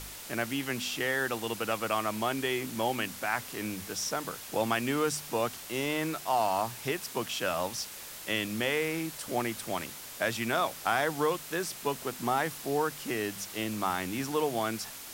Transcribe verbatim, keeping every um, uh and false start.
And I've even shared a little bit of it on a Monday moment back in December. Well, my newest book, In Awe, hits bookshelves in May twenty twenty. As you know, I wrote this book with my four kids in mind. These little ones